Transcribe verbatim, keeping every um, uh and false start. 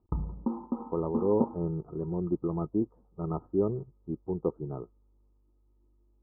Colaboró en Le Monde Diplomatique, La Nación y Punto Final.